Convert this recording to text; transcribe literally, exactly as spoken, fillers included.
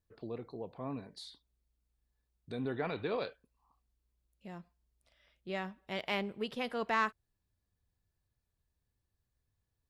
political opponents, then they're going to do it. Yeah. Yeah. And, and we can't go back